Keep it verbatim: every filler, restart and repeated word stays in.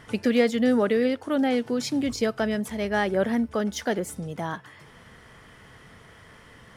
빅토리아주는 월요일 코로나십구 신규 지역 감염 사례가 열한 건 추가됐습니다.